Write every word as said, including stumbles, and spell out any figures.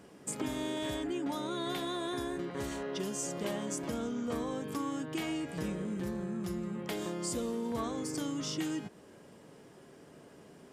anyone, just as the Lord forgave you, so also should